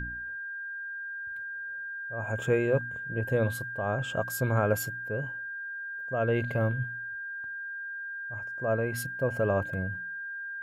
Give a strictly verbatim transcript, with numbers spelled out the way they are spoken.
راح أشيك ميتين وستة عشر أقسمها على ستة تطلع لي كم؟ راح تطلع لي ستة وثلاثين.